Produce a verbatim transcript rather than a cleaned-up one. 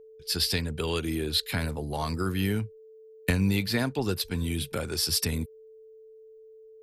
sustainability is kind of a longer view. And the example that's been used by the Sustain